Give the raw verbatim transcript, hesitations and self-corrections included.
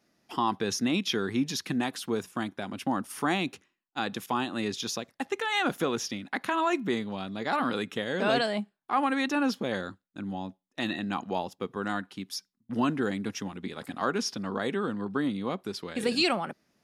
pompous nature, he just connects with Frank that much more. And Frank uh, defiantly is just like, I think I am a Philistine. I kind of like being one. Like, I don't really care. Totally. Like, I want to be a tennis player. And Walt, and, and not Walt, but Bernard keeps wondering, don't you want to be like an artist and a writer? And we're bringing you up this way. He's like, you don't want to